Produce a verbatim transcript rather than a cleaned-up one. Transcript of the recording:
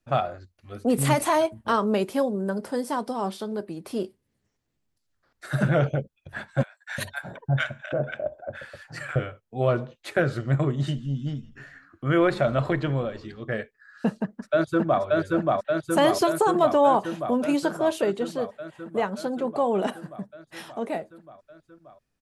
法怎么你猜听起猜啊，每天我们能吞下多少升的鼻涕？来，我确实没有意意意，没有想到会这么恶心。OK，三升吧，我觉得三升吧，三升这三升吧，么多，三升吧，我们平时喝三升吧，水就是三升吧，两升就三升吧，够了。三升吧，三升吧，三 OK，升吧，三升吧。